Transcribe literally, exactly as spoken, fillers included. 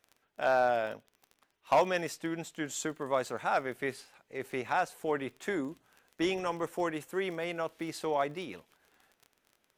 uh, how many students do the supervisor have? If he's, if he has forty-two, being number forty-three may not be so ideal.